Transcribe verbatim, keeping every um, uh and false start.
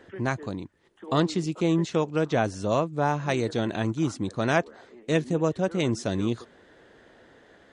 نکنیم. آن چیزی که این شغل را جذاب و هیجان انگیز می کند ارتباطات انسانی